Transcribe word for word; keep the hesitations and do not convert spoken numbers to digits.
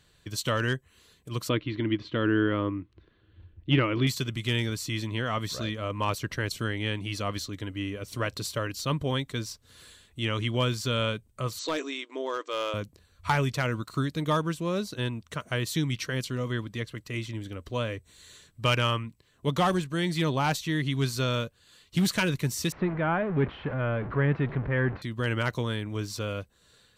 be the starter. It looks like he's going to be the starter, um, you know, at least at the beginning of the season here. Obviously, right. uh, Monster transferring in, he's obviously going to be a threat to start at some point because, you know, he was uh, a slightly more of a highly touted recruit than Garbers was, and I assume he transferred over here with the expectation he was going to play. But um, what Garbers brings, you know, last year he was uh, he was kind of the consistent guy, which, uh, granted, compared to Brandon McElwain, was uh,